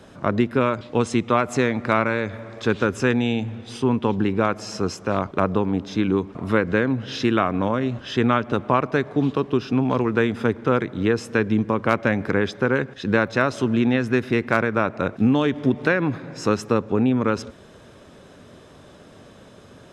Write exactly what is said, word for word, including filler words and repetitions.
Adică o situație în care cetățenii sunt obligați să stea la domiciliu. Vedem și la noi și în altă parte cum totuși numărul de infectări este din păcate în creștere și de aceea subliniez de fiecare dată. Noi putem să stăpânim răspunsul.